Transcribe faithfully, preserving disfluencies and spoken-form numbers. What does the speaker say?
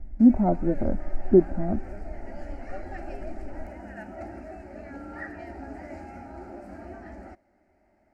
Utah's River, Good Camp.